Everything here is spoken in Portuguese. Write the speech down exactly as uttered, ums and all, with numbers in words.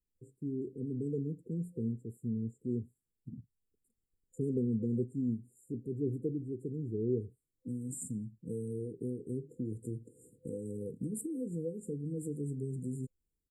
acho que é uma banda muito constante, assim, acho que sabe, é uma banda que você pode ouvir todo dia que você não enjoa. É, sim, é, eu, eu curto. É, não só as vozes, algumas outras bandas